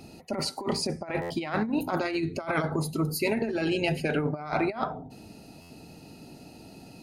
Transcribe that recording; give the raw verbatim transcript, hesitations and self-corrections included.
Trascorse parecchi anni ad aiutare la costruzione della linea ferroviaria